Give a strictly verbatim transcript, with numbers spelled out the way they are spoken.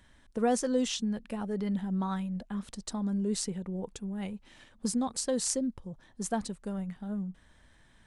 The resolution that gathered in her mind after Tom and Lucy had walked away was not so simple as that of going home.